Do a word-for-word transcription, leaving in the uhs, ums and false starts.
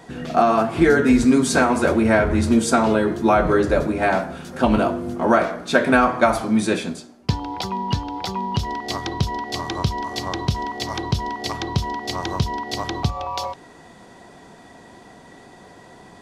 uh, hear these new sounds that we have, these new sound li libraries that we have coming up. All right, checking out Gospel Musicians.